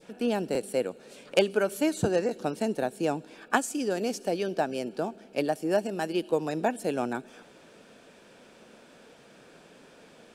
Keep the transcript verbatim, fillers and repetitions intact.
Partían de cero. El proceso de desconcentración ha sido en este ayuntamiento, en la ciudad de Madrid como en Barcelona,